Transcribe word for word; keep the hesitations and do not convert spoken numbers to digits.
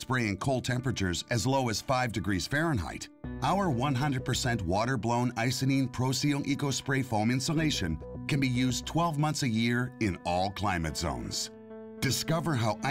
spraying cold temperatures as low as five degrees Fahrenheit. Our one hundred percent water-blown Icynene Pro-Seal EcoSpray foam insulation can be used twelve months a year in all climate zones. Discover how